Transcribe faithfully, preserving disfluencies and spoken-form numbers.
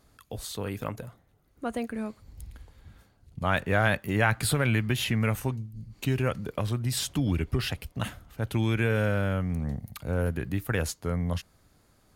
også i fremtiden. Hva tenker du, Håkon? Nei, jeg, jeg er ikke så veldig bekymret for gra- altså de store prosjektene. For jeg tror uh, de, de fleste nasjonale